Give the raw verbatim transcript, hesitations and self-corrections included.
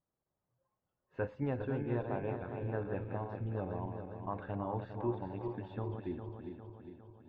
Sa signature disparaît par inadvertance mi-novembre, entraînant aussitôt son expulsion du pays.